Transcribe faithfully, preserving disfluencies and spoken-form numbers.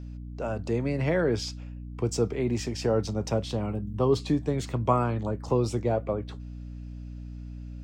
uh, Damian Harris puts up eighty-six yards on the touchdown, and those two things combined like close the gap by like